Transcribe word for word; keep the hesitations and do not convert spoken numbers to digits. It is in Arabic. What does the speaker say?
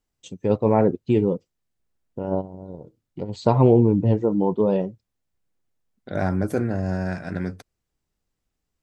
عشان في أرقام أعلى بكتير دلوقتي. ف أنا الصراحة مؤمن بهذا الموضوع يعني. عامة آه، أنا